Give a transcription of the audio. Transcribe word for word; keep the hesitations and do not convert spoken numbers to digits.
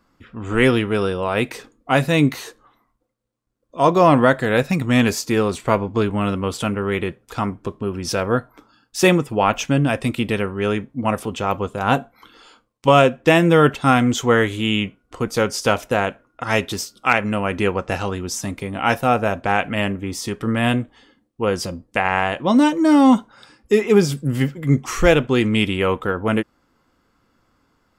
really, really like. I think, I'll go on record, I think Man of Steel is probably one of the most underrated comic book movies ever. Same with Watchmen. I think he did a really wonderful job with that. But then there are times where he puts out stuff that I just, I have no idea what the hell he was thinking. I thought that Batman v Superman was a bad, well, not, no, it, it was v- incredibly mediocre when it